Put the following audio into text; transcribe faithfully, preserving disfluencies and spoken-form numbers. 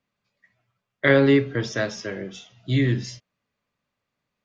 Early processors used